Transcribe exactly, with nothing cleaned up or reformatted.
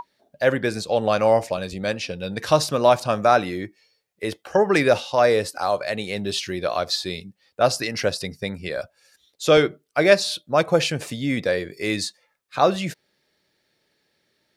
every business online or offline, as you mentioned. And the customer lifetime value is probably the highest out of any industry that I've seen. That's the interesting thing here. So I guess my question for you, Dave, is how do you